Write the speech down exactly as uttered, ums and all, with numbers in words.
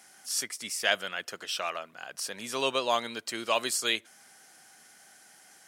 sixty-seven, I took a shot on Mads. And he's a little bit long in the tooth. Obviously,